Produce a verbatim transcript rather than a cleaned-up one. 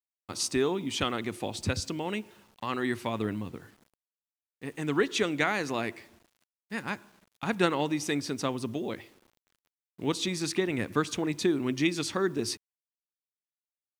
not steal, you shall not give false testimony, honor your father and mother. And the rich young guy is like, man, I, I've done all these things since I was a boy. What's Jesus getting at? Verse twenty-two, and when Jesus heard this,